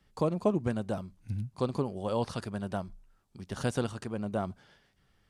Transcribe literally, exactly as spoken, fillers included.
קודם כל הוא בן אדם. קודם כל הוא רואה אותך כבן אדם. הוא מתייחס אליך כבן אדם.